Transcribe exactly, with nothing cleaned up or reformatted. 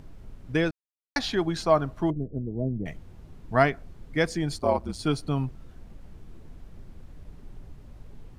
There's last year we saw an improvement in the run game, right? Getsy installed the system.